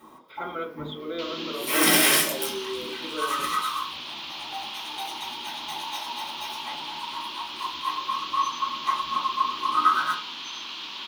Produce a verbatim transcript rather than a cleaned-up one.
حمّلك مسؤولية مثلًا أو كده.